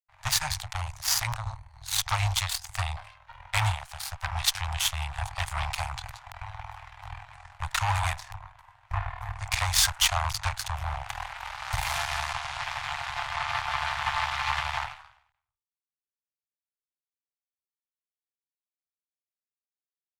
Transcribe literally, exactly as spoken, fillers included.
This has to be the single strangest thing any of us at the Mystery Machine have ever encountered. We're calling it the case of Charles Dexter Ward.